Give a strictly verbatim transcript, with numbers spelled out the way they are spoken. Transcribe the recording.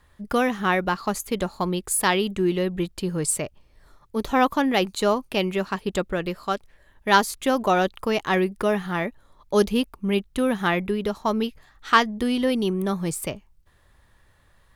কৰ হাৰ বাষষ্ঠি দশমিক চাৰি দুইলৈ বৃদ্ধি হৈছে, ওঠৰখন ৰাজ্য কেন্দ্ৰীয় শাসিত প্ৰদেশত ৰাষ্ট্ৰীয় গড়তকৈ আৰোগ্যৰ হাৰ অধিক মৃত্যুৰ হাৰ দুই দশমিক সাত দুইলৈ নিম্ন হৈছে।